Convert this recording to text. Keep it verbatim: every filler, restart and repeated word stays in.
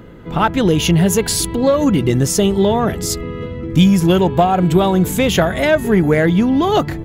Population has exploded in the Saint Lawrence. These little bottom-dwelling fish are everywhere you look.